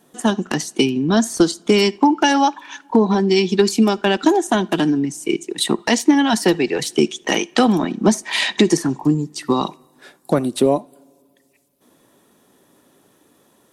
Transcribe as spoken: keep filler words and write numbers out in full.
参加しています。そして今回は後半で広島からかなさんからのメッセージを紹介しながらおしゃべりをしていきたいと思います。りゅうたさん、こんにちは。こんにちは。